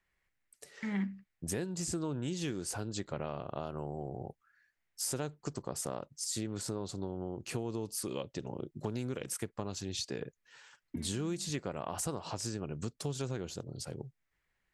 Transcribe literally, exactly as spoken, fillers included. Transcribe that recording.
うん、前日のにじゅうさんじから、あの、スラックとかさ、チームスのその共同通話っていうのをごにんぐらいつけっぱなしにして、じゅういちじから朝のはちじまでぶっ通しで作業したのね、最後。